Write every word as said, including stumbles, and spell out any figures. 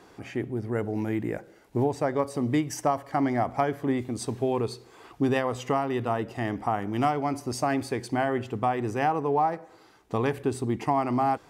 with Rebel Media. We've also got some big stuff coming up. Hopefully you can support us with our Australia Day campaign. We know once the same-sex marriage debate is out of the way, the leftists will be trying to march